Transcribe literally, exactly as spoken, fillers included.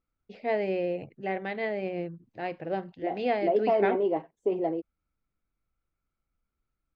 Hija de la hermana de, ay, perdón, la La, amiga de la tu hija de mi hija. amiga, sí, la amiga.